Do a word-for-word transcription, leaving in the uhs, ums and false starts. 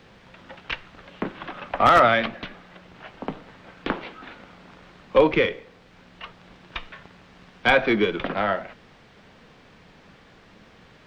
All right. Okay. That's a good one. All right.